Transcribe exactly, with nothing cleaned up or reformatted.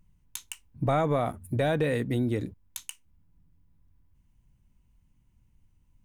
Baba, Dada e ɓingel.